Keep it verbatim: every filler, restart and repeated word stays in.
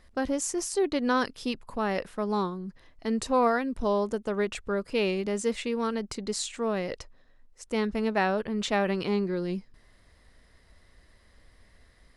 But his sister did not keep quiet for long, and tore and pulled at the rich brocade as if she wanted to destroy it, stamping about and shouting angrily.